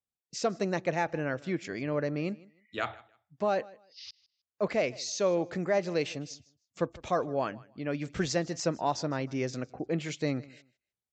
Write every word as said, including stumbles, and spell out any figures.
something that could happen in our future. You know what I mean? Yeah. But, okay, so congratulations for part one. You know, you've presented some awesome ideas and an interesting